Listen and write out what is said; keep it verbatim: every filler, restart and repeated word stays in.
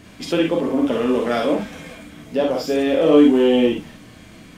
Histórico por un calor logrado. Ya pasé. Ay, güey.